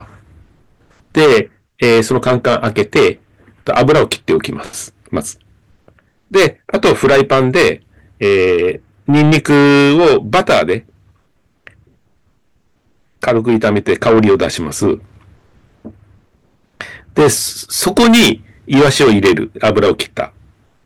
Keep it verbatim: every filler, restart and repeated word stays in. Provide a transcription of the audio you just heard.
で、えー、そのカンカン開けて、油を切っておきます。まず。で、あとフライパンで、えー、ニンニクをバターで軽く炒めて香りを出します。で、そこにイワシを入れる。油を切った。